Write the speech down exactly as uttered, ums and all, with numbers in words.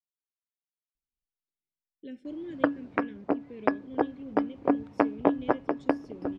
La formula dei campionati, però, non include né promozioni né retrocessioni.